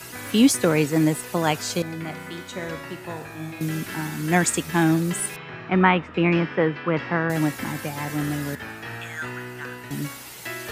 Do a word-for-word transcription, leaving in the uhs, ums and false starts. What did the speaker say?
few stories in this collection that feature people in um, nursing homes and my experiences with her and with my dad when they were